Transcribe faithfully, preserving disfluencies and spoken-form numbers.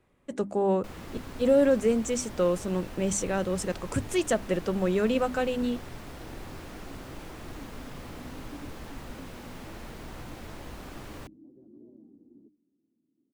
えっとこうい、いろいろ前置詞とその名詞が動詞がとかくっついちゃってるともうより分かりに